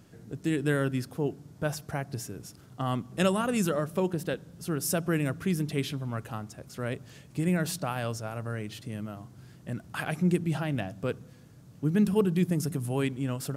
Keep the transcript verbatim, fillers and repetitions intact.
that there, there are these, quote, best practices. Um, and a lot of these are, are focused at sort of separating our presentation from our context, right? Getting our styles out of our H T M L. And I, I can get behind that, but we've been told to do things like avoid, you know, sort of